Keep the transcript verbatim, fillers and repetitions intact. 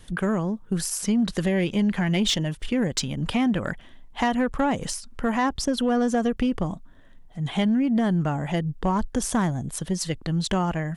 girl, who seemed the very incarnation of purity and candor, had her price, perhaps as well as other people, and Henry Dunbar had bought the silence of his victim's daughter.